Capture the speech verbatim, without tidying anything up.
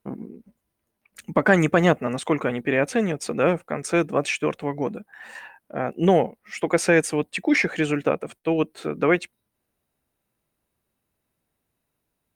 М, пока непонятно, насколько они переоценятся, да, в конце двадцать четвёртого года. А, но что касается вот текущих результатов, то вот давайте